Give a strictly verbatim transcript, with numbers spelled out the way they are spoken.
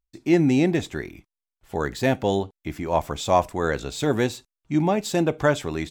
in the industry. For example, if you offer software as a service, you might send a press release